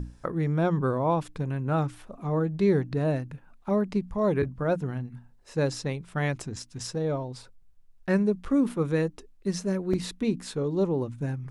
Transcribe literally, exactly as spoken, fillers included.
But remember often enough our dear dead, our departed brethren, says Saint Francis de Sales, and the proof of it is that we speak so little of them.